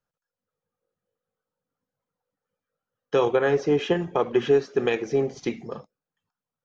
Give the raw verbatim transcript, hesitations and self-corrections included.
The organization publishes the magazine Stigma.